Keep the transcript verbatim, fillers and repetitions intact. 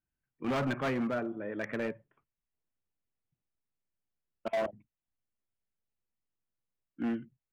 ونقعد نقيم بقى ال- الاكلات. اه. امم